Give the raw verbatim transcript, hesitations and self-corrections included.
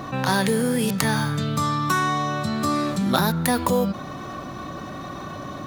歩いたまたこ